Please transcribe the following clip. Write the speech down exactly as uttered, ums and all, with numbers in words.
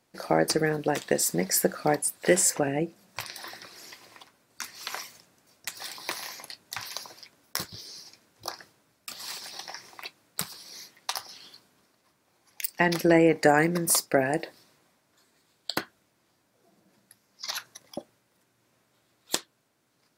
cards around like this. Mix the cards this way. And lay a diamond spread.